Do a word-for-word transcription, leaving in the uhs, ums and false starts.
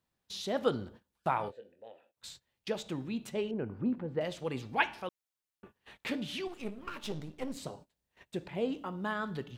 seven thousand marks just to retain and repossess what is rightfully. Can you imagine the insult to pay a man that